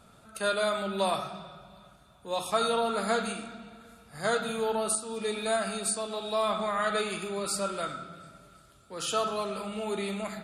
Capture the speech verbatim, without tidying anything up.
كلام الله، وخير الهدي هدي رسول الله صلى الله عليه وسلم، وشر الأمور محدثاتها